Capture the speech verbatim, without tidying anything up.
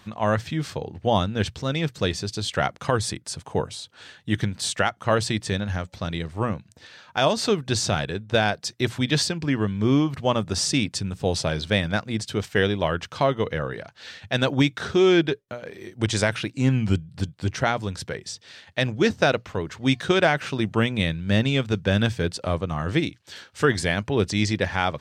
are a few-fold. One, there's plenty of places to strap car seats, of course. You can strap car seats in and have plenty of room. I also decided that if we just simply removed one of the seats in the full-size van, that leads to a fairly large cargo area, and that we could, uh, which is actually in the, the, the traveling space. And with that approach, we could actually bring in many of the benefits of an R V. For example, it's easy to have a